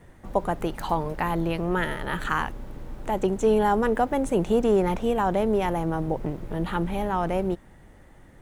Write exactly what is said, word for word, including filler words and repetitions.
ปกติของการเลี้ยงหมานะคะแต่จริงๆแล้วมันก็เป็นสิ่งที่ดีนะที่เราได้มีอะไรมาบ่นมันทำให้เราได้มี